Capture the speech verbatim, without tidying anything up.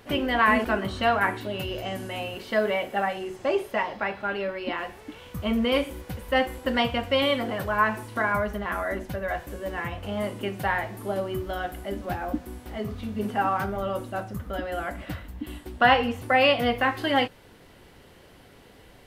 thing that I used on the show actually, and they showed it, that I use Face Set by Claudia Riaz. And this sets the makeup in and it lasts for hours and hours for the rest of the night. And it gives that glowy look as well. As you can tell, I'm a little obsessed with the glowy look. But you spray it and it's actually like